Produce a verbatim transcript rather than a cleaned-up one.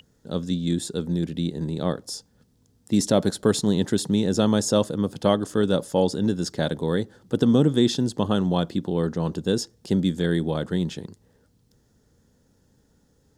of the use of nudity in the arts. These topics personally interest me, as I myself am a photographer that falls into this category, but the motivations behind why people are drawn to this can be very wide-ranging.